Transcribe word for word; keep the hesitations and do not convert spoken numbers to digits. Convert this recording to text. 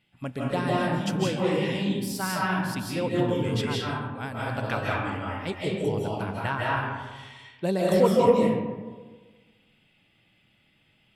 มันเป็นด้านที่ช่วยให้สร้างสิ่งที่เรียกว่า innovation หรือว่านวัตกรรมใหม่ๆให้องค์กรต่างๆได้หลายๆคนเนี่ย